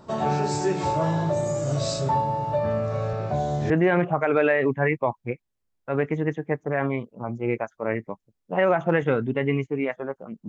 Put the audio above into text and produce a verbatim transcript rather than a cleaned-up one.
যদিও আমি সকালবেলায় উঠারই পক্ষে, তবে কিছু কিছু ক্ষেত্রে আমি রাত জেগে কাজ করারই পক্ষে। যাই হোক, আসলে দুইটা জিনিসেরই আসলে